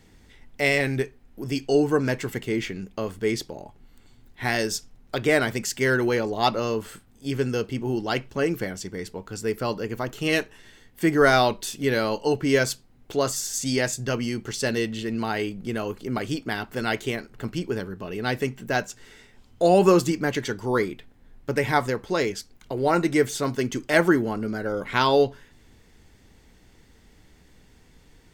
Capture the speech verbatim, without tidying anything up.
And the over-metrification of baseball has, again, I think scared away a lot of even the people who like playing fantasy baseball, because they felt like if I can't figure out, you know, O P S plus C S W percentage in my, you know, in my heat map, then I can't compete with everybody. And I think that that's, all those deep metrics are great, but they have their place. I wanted to give something to everyone, no matter how